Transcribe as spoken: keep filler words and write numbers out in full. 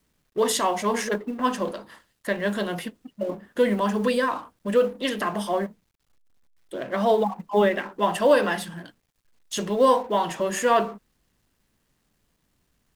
我小时候是学乒乓球的，感觉可能乒乓球跟羽毛球不一样，我就一直打不好羽。对，然后网球我也打，网球我也蛮喜欢的，只不过网球需要